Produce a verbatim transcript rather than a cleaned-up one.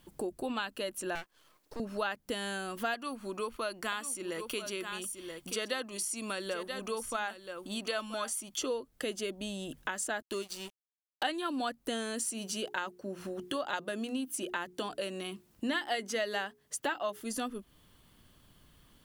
Cocoa market la, ku ʋua te va ɖo ʋuɖoƒe gã si le K J B, dze ɖe ɖusi me le ʋuɖoƒea yi ɖe mɔ si tso K J B yi Asato dzi. Enye mɔ te si dzi aku ʋu to abe miniti atɔ̃ ene. Ne edze la, Star of Wisdom